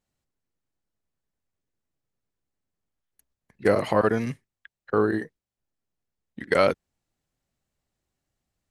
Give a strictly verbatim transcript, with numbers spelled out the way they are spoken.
You got Harden, Curry. You got